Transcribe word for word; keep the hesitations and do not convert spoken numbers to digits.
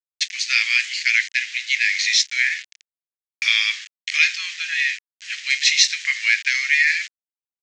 Poznávání charakteru lidí neexistuje, a, ale to tedy je můj přístup a moje teorie.